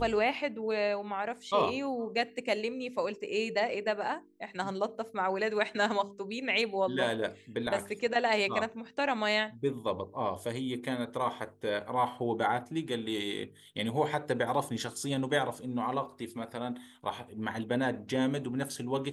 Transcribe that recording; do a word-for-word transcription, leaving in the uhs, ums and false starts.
الواحد و- ومعرفش ايه، اه وجت تكلمني فقلت ايه ده، ايه ده بقى، احنا هنلطف مع ولاد واحنا مخطوبين، عيب لا والله. لا بس بالعكس. كده لا، هي كانت اه محترمة يعني. بالضبط. اه فهي كانت راحت، راح هو بعث لي قال لي، يعني هو حتى بيعرفني شخصيا وبيعرف انه علاقتي في مثلا راح مع البنات جامد، وبنفس الوقت